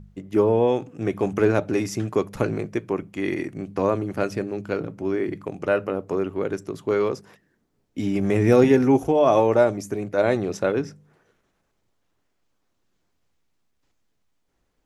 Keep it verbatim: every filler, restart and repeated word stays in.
Yo me compré la Play cinco actualmente porque en toda mi infancia nunca la pude comprar para poder jugar estos juegos y me doy el lujo ahora a mis treinta años, ¿sabes?